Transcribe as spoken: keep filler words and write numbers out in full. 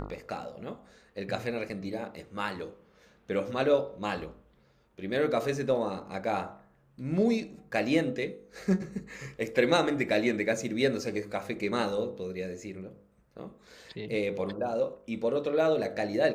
pescado, ¿no? El café en Argentina es malo, pero es malo, malo. Primero el café se toma acá muy caliente, extremadamente caliente, casi hirviendo, o sea que es café quemado, podría decirlo, ¿no? Sí. Eh, por un lado, y por otro lado la calidad del